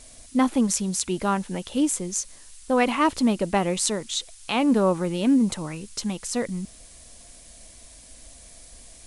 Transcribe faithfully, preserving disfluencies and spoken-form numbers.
Nothing seems to be gone from the cases, though I'd have to make a better search and go over the inventory to make certain.